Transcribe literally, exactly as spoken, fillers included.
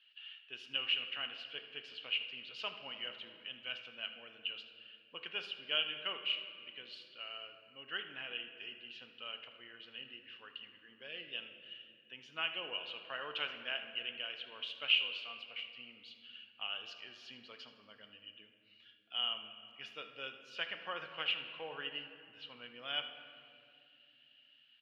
this notion of trying to fix the special teams. At some point, you have to invest in that more than just, look at this, we got a new coach. Because uh, Mo Drayton had a, a decent uh, couple years in Indy before he came to Green Bay, and things did not go well. So prioritizing that and getting guys who are specialists on special teams uh, is, is, seems like something they're going to need to do. Um, I guess the, the second part of the question from Cole Reedy, this one made me laugh.